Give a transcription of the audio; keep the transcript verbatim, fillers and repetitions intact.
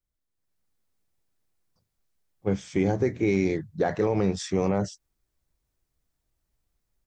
Pues fíjate que ya que lo mencionas,